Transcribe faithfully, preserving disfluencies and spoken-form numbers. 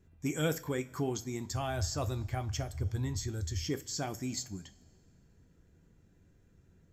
The earthquake caused the entire southern Kamchatka Peninsula to shift southeastward.